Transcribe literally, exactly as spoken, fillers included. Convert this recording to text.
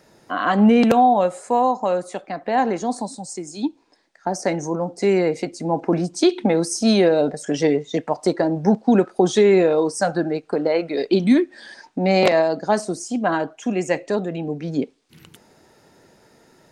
un élan fort sur Quimper. Les gens s'en sont saisis grâce à une volonté effectivement politique, mais aussi euh, parce que j'ai, j'ai porté quand même beaucoup le projet euh, au sein de mes collègues euh, élus, mais euh, grâce aussi ben, à tous les acteurs de l'immobilier.